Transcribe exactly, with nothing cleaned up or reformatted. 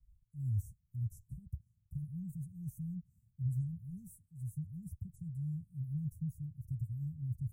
aus als Top. Kann auch nicht das alles sein, aber sie haben alles, das sind alles Pitcher, die in anderen Teams so auf der drei oder auf der